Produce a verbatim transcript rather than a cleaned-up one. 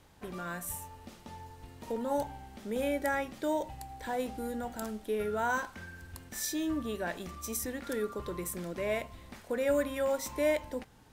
います。この命題と対偶の関係は真偽が一致するということですので、これを利用して